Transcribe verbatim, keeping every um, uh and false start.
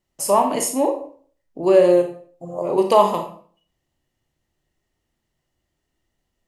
عصام اسمه و... وطه.